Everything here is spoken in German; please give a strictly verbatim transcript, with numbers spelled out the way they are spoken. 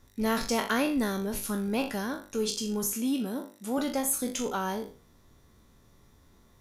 Nach der Einnahme von Mekka durch die Muslime wurde das Ritual